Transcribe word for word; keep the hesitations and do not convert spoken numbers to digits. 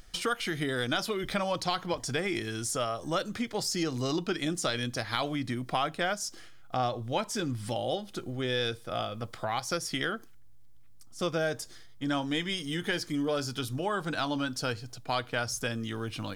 structure here, and that's what we kind of want to talk about today, is uh, letting people see a little bit of insight into how we do podcasts, uh, what's involved with uh, the process here, so that, you know, maybe you guys can realize that there's more of an element to, to podcasts than you originally